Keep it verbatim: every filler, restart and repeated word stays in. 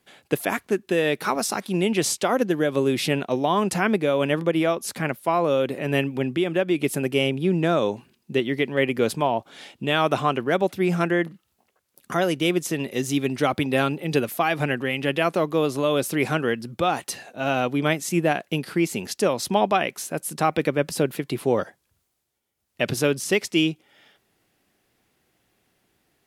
The fact that the Kawasaki Ninja started the revolution a long time ago and everybody else kind of followed, and then when B M W gets in the game, you know that you're getting ready to go small. Now the Honda Rebel three hundred, Harley-Davidson is even dropping down into the five hundred range. I doubt they'll go as low as three hundreds, but uh, we might see that increasing. Still, small bikes, that's the topic of episode fifty-four. Episode sixty,